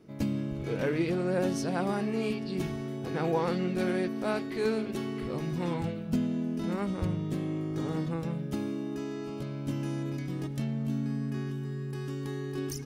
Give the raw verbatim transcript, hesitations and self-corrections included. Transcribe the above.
But I realize how I need you, and I wonder if I could come home. Uh-huh, uh-huh.